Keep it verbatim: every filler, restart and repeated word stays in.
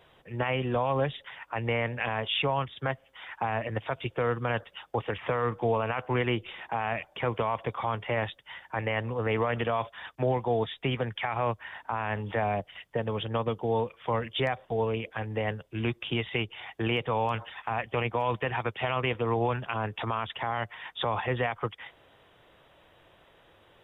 Niall Lawless, and then uh, Sean Smith uh, in the fifty-third minute with their third goal, and that really uh, killed off the contest. And then when they rounded off, more goals, Stephen Cahill, and uh, then there was another goal for Jeff Foley, and then Luke Casey late on. Uh, Donegal did have a penalty of their own, and Tomas Carr saw his effort